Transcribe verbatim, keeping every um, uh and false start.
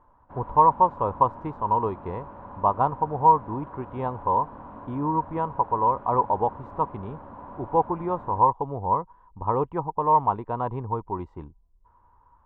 ওঠৰশ ছয়ষষ্ঠি চনলৈকে বাগানসমূহৰ দুই তৃতীয়াংশ ইউৰোপীয়ানসকলৰ আৰু অৱশিষ্টখিনি উপকূলীয় চহৰসমূহৰ ভাৰতীয়সকলৰ মালিকানাধীন হৈ পৰিছিল।